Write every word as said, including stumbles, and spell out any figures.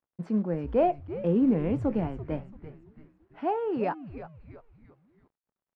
친구에게 애인을 소개할 때 Hey,